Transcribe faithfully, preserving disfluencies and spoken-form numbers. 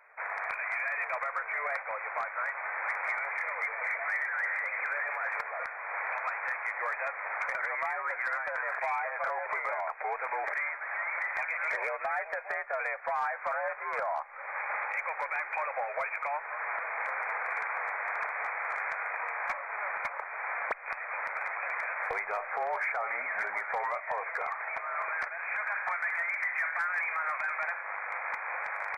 United November two Echo, you five nine. Thank you very much. Bye-bye, thank you, Jordan. United Italy five radio. Echo Quebec Portable, what is your call? Frida four Charlie Uniform Oscar. Sugar Quebec, Japan Lima November.